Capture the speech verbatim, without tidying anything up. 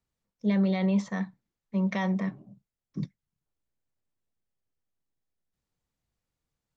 La milanesa, me encanta.